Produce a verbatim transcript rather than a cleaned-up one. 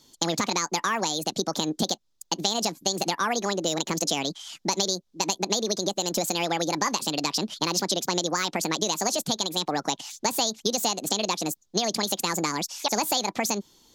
And we were talking about there are ways that people can take it advantage of things that they're already going to do when it comes to charity, but maybe but, but maybe we can get them into a scenario where we get above that standard deduction. And I just want you to explain maybe why a person might do that. So let's just take an example real quick. Let's say you just said that the standard deduction is nearly twenty-six thousand dollars. Yep. So let's say that a person